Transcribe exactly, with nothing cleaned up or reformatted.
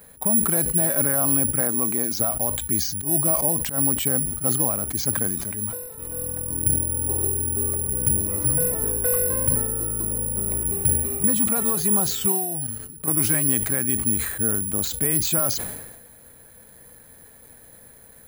konkretne realne predloge za otpis duga, o čemu će razgovarati sa kreditorima. Među predlozima su produženje kreditnih dospeća,